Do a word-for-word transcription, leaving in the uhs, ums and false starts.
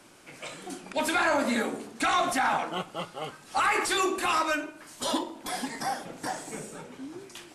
What's the matter with you? Calm down. I too common.